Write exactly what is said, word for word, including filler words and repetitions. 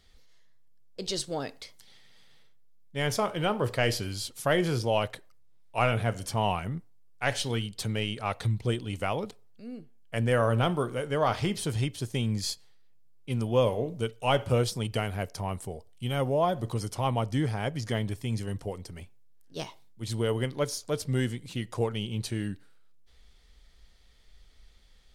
It just won't. Now, in, some, in a number of cases, phrases like, I don't have the time, actually, to me, are completely valid. Mm. And there are a number, there are heaps of heaps of things in the world that I personally don't have time for. You know why? Because the time I do have is going to things that are important to me. Yeah. Which is where we're going to, let's, let's move here, Courtney, into